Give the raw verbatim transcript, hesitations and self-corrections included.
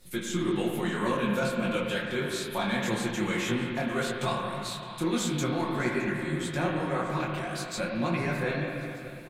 If it's suitable for your own investment objectives, financial situation, and risk tolerance. To listen to more great interviews, download our podcasts at money F M